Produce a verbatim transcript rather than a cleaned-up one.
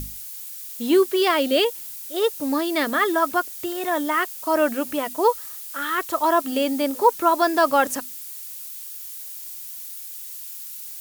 युपिआईले एक महिनामा लगभग तेह्र लाख करोड रुपियाँको आठ अरब लेनदेनको प्रबन्ध गर्छ।